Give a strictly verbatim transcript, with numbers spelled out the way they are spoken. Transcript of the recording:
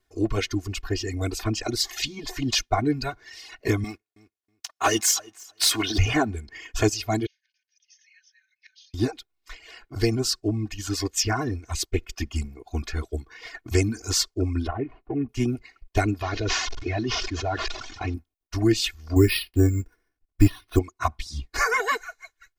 Oberstufensprech irgendwann. Das fand ich alles viel, viel spannender ähm, als, als zu lernen. Das heißt, ich war in der Schule sehr, sehr engagiert, wenn es um diese sozialen Aspekte ging rundherum. Wenn es um Leistung ging, dann war das ehrlich gesagt ein Durchwursteln bis zum Abi.